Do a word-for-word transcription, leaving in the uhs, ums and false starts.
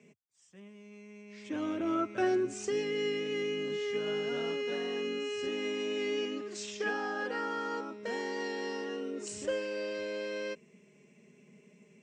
Shut up and sing, shut up and sing, shut up and sing.